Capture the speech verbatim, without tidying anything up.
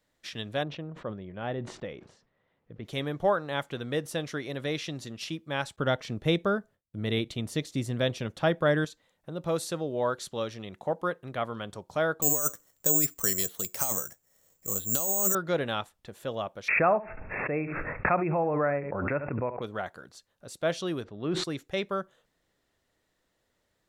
invention from the United States. It became important after the mid-century innovations in cheap mass-production paper, the mid eighteen sixties invention of typewriters, and the post-Civil War explosion in corporate and governmental clerical work that we've previously covered. It was no longer good enough to fill up a shelf, safe, cubbyhole array, or just a book with records, especially with loose-leaf paper,